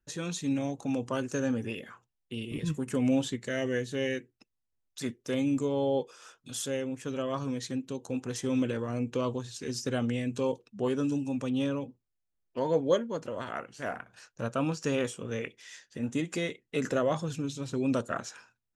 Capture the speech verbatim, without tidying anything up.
sino como parte de mi día. Y Ujú. escucho música, a veces si tengo, no sé, mucho trabajo y me siento con presión, me levanto, hago ese estiramiento, voy donde un compañero, luego vuelvo a trabajar. O sea, tratamos de eso, de sentir que el trabajo es nuestra segunda casa.